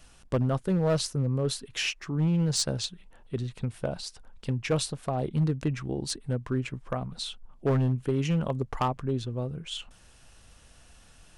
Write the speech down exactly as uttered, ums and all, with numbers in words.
But nothing less than the most extreme necessity, it is confessed, can justify individuals in a breach of promise, or an invasion of the properties of others.